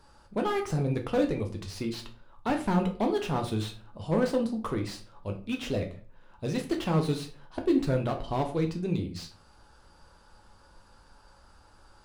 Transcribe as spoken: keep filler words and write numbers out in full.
When I examined the clothing of the deceased, I found on the trousers a horizontal crease on each leg, as if the trousers had been turned up halfway to the knees.